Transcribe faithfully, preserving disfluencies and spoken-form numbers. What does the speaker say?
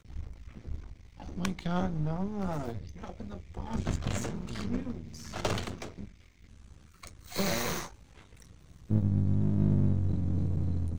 Oh my god, no! Get up in the box, it's so cute!